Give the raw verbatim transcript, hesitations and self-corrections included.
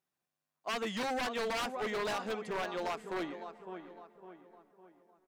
Either you'll run your life or you'll allow him to run your life for you.